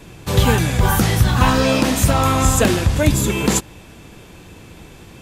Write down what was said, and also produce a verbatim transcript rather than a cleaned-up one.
Killers, Halloween songs, celebrate super.